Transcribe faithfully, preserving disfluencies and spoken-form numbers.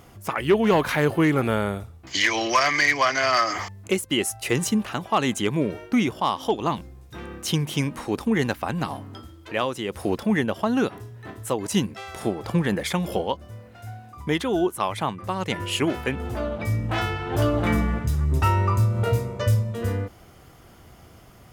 咋又要开会了呢？有完没完啊 ？S B S 全新谈话类节目《对话后浪》，倾听普通人的烦恼，了解普通人的欢乐，走进普通人的生活。每周五早上八点十五分。